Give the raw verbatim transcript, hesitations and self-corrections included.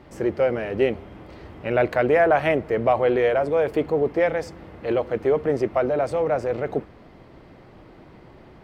Distrito de Medellín. En la Alcaldía de la Gente, bajo el liderazgo de Fico Gutiérrez, el objetivo principal de las obras es recuperar